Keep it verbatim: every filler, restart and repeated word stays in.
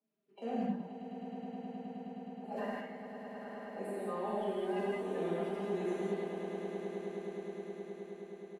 C'est marrant, je vais vous dire, c'est la moitié des trucs.